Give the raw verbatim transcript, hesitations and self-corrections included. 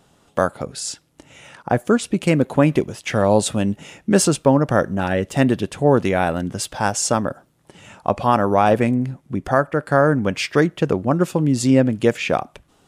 Barkhouse. I first became acquainted with Charles when Missus Bonaparte and I attended a tour of the island this past summer. Upon arriving, we parked our car and went straight to the wonderful museum and gift shop.